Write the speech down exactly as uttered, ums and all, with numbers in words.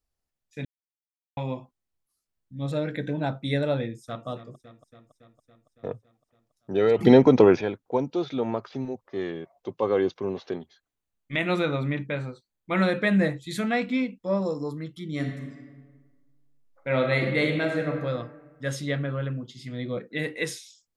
Sería como no saber que tengo una piedra de zapato. Ah, ya veo, opinión controversial. ¿Cuánto es lo máximo que tú pagarías por unos tenis? Menos de dos mil pesos. Bueno, depende. Si son Nike, puedo dos mil quinientos. Pero de, de ahí más yo no puedo. Ya sí, ya me duele muchísimo. Digo, e- es.